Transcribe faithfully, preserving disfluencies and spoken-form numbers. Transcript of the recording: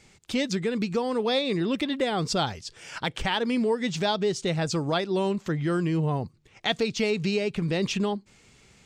kids are going to be going away and you're looking to downsize, Academy Mortgage Val Vista has a right loan for your new home. F H A, V A, conventional.